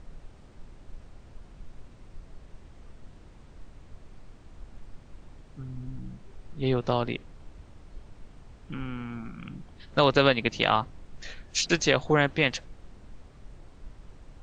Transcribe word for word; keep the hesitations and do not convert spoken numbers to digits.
嗯，也有道理。嗯，那我再问你个题啊，世界忽然变成